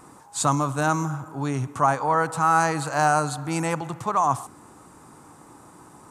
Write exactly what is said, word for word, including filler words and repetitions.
Some of them we prioritize as being able to put off.